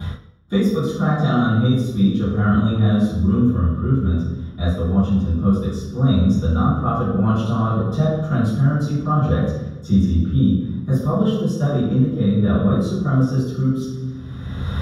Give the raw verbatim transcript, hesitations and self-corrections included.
Facebook's crackdown on hate speech apparently has room for improvement. As the Washington Post explains, the nonprofit watchdog Tech Transparency Project, T T P, has published a study indicating that white supremacist groups